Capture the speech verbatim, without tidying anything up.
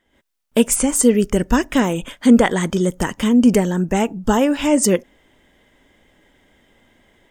Aksesori terpakai hendaklah diletakkan di dalam beg biohazard